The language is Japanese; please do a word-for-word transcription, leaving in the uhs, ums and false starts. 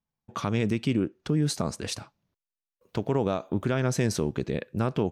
加盟できるというスタンスでした。ところが、ウクライナ戦争を受けて ナトー